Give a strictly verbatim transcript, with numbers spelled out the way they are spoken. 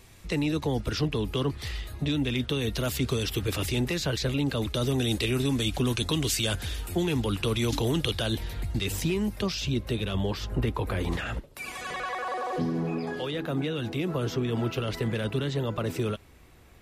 Tenido como presunto autor de un delito de tráfico de estupefacientes al serle incautado en el interior de un vehículo que conducía un envoltorio con un total de ciento siete gramos de cocaína. Hoy ha cambiado el tiempo, han subido mucho las temperaturas y han aparecido las